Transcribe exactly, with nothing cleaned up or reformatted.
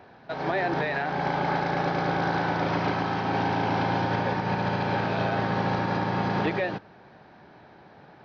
That's my antenna. You can